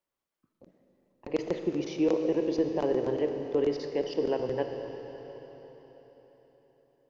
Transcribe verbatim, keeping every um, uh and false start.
Aquesta expedició és representada de manera pintoresca sobre l'anomenat pla.